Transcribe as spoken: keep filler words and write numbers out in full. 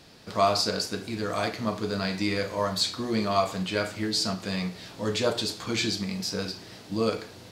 process that either I come up with an idea or I'm screwing off and Jeff hears something, or Jeff just pushes me and says, look,